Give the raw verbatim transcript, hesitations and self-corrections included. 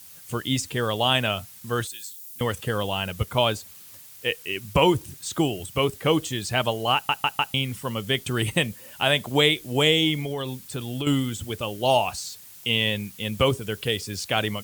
for East Carolina versus North Carolina, because it, it, both schools, both coaches have a lot in from a victory, and I think way way more to lose with a loss in in both of their cases. Scotty